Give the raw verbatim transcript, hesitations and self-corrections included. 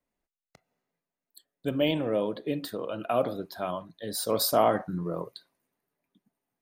The main road into and out of the town is Rossarden Road.